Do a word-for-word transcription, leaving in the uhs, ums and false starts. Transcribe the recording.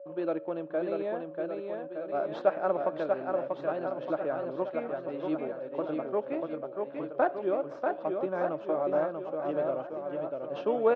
بيقدر يكون إمكانية مش رح أنا بفكر أنا بفكر مش رح يعني روكي يعني يجيبوا كوتر باك روكي والباتريوتس حاطين عينهم شو على جيمي جاراتي شو هو